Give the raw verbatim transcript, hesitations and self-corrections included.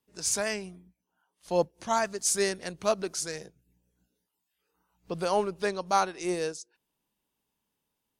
the same for private sin and public sin. But the only thing about it is